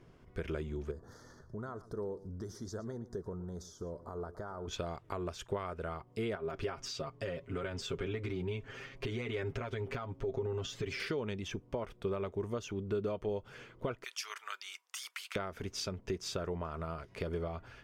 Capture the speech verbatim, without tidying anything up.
per la Juve. Un altro decisamente connesso alla causa, alla squadra e alla piazza è Lorenzo Pellegrini, che ieri è entrato in campo con uno striscione di supporto dalla curva sud dopo qualche giorno di tipica frizzantezza romana che aveva